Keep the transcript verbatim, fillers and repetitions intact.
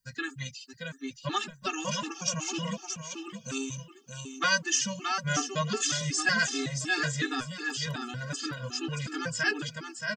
ده كده في بيتي ده كده في بيتي فما اقدر اروح اروح اشرب شغل بعد الشغل ما بضيفش ساعه ساعه زياده زياده على مثلا لو شغلي ثمان ساعات مش ثمان ساعات